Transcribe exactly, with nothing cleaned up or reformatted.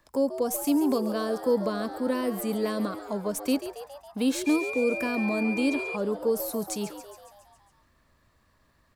को पश्चिम बङ्गालको बाँकुरा जिल्लामा अवस्थित विष्णुपुरका मन्दिरहरूको सूची।